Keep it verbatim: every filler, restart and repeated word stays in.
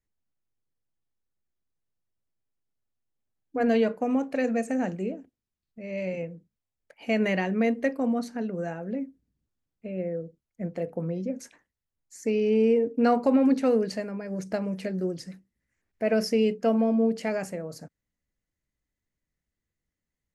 Bueno, yo como tres veces al día. Eh, generalmente como saludable, eh, entre comillas. Sí, no como mucho dulce, no me gusta mucho el dulce, pero sí tomo mucha gaseosa.